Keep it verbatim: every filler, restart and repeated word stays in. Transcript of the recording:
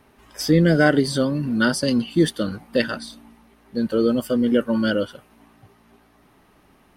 Sina Garrison nace en Houston, Texas, dentro de una familia numerosa.